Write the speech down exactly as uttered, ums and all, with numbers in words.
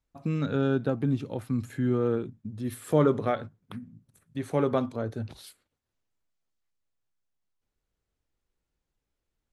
Äh, da bin ich offen für die volle Brei- die volle Bandbreite.